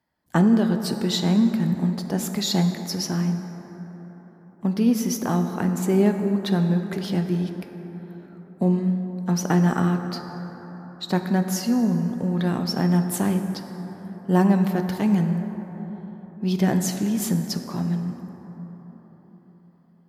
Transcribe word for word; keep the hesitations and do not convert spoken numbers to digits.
andere zu beschenken und das Geschenk zu sein. Und dies ist auch ein sehr guter möglicher Weg, um aus einer Art Stagnation oder aus einer Zeit langem Verdrängen wieder ans Fließen zu kommen.